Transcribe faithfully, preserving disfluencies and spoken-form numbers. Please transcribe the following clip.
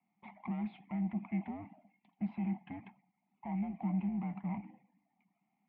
Press pen together is selected on a golden background.